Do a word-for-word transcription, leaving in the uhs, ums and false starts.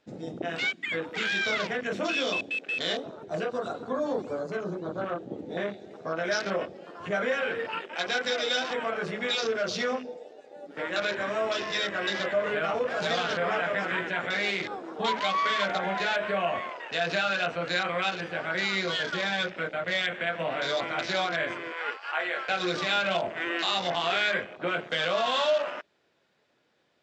Felicitando gente suyo, ¿eh? Allá por la cruz, para hacer nos encontraron, ¿eh? Con Leandro. Javier, andate adelante para recibir la duración. Que ya recabado ahí tiene Carlito Torres. La otra se va, se va la gente de Chajarí. Muy campero estos muchachos. De allá de la sociedad rural de Chajarí, donde siempre también vemos demostraciones. Ahí está Luciano. Vamos a ver, lo esperó.